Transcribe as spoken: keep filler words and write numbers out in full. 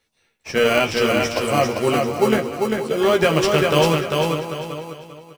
של המשפחה וכו' וכו', זה לא יודע משכנתאות,